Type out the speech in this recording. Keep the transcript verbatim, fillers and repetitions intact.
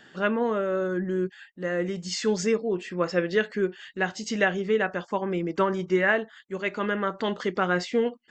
vraiment euh, le la- l'édition zéro, tu vois. Ça veut dire que l'artiste il est arrivé, il a performé, mais dans l'idéal, il y aurait quand même un temps de préparation